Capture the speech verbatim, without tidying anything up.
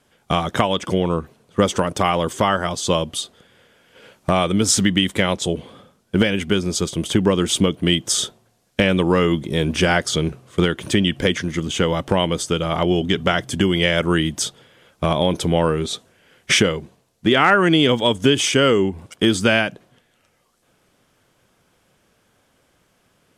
uh, College Corner, Restaurant Tyler, Firehouse Subs, uh, the Mississippi Beef Council, Advantage Business Systems, Two Brothers Smoked Meats, and the Rogue in Jackson for their continued patronage of the show. I promise that uh, I will get back to doing ad reads uh, on tomorrow's show. The irony of, of this show is that